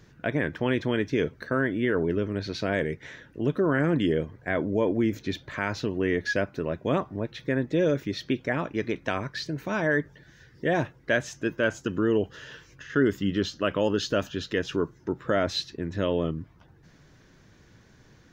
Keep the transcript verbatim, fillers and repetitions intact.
Again, twenty twenty-two, current year, we live in a society. Look around you at what we've just passively accepted. Like, well, what you gonna do? If you speak out, you'll get doxxed and fired. Yeah, that's the, that's the brutal truth. You just, like, all this stuff just gets re repressed until, um,